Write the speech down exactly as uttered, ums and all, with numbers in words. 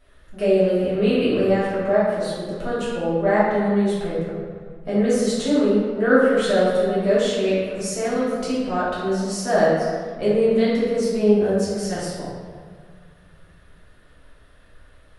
gaily immediately after breakfast with the punch bowl wrapped in a newspaper, and Missus Toomey nerved herself to negotiate for the sale of the teapot to Missus Sudds in the event of his being unsuccessful.